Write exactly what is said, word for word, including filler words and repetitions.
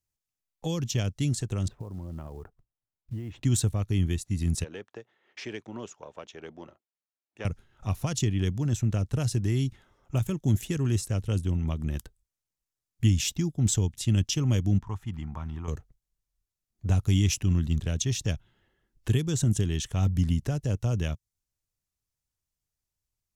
Orice ating se transformă în aur. Ei știu să facă investiții înțelepte și recunosc o afacere bună. Iar afacerile bune sunt atrase de ei, la fel cum fierul este atras de un magnet. Ei știu cum să obțină cel mai bun profit din banii lor. Dacă ești unul dintre aceștia, trebuie să înțelegi că abilitatea ta de a